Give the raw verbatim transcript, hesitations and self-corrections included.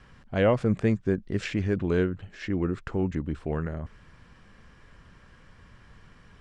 I often think that if she had lived, she would have told you before now.